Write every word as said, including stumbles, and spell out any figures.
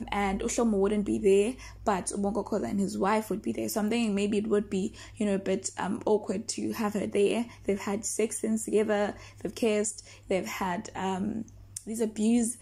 and Uhlomo wouldn't be there, but Ubongokoza and his wife would be there. So I'm thinking maybe it would be, you know, a bit um awkward to have her there. They've had sex scenes together, they've kissed, they've had um these abuse